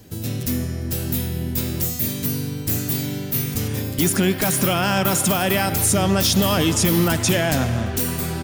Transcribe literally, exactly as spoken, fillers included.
Искры костра растворятся в ночной темноте.